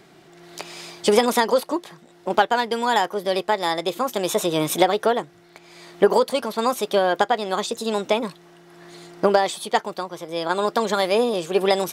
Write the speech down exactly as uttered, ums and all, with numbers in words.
Je vais vous annoncer un gros scoop. On parle pas mal de moi là à cause de l'E H P A D, la, la défense, là, mais ça c'est de la bricole. Le gros truc en ce moment c'est que papa vient de me racheter Tilly Mountain. Donc bah je suis super content quoi, ça faisait vraiment longtemps que j'en rêvais et je voulais vous l'annoncer.